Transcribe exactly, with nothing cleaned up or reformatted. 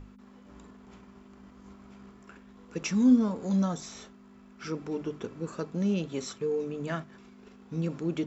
Почему у нас же будут выходные, если у меня не будет